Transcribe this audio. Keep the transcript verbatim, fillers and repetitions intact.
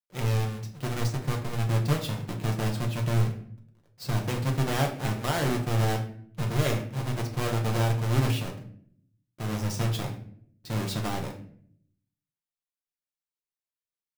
and give us the company and the attention, because that's what you're doing. So thank you for that. I admire you for that. And hey, I think it's part of the radical leadership that is essential to your survival.